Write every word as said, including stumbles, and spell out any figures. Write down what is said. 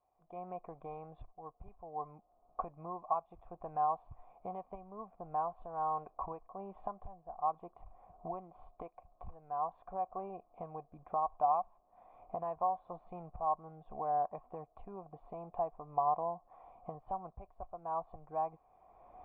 GameMaker games where people were could move objects with the mouse, and if they moved the mouse around quickly, sometimes the object wouldn't stick to the mouse correctly and would be dropped off. And I've also seen problems where if there are two of the same type of model and someone picks up a mouse and drags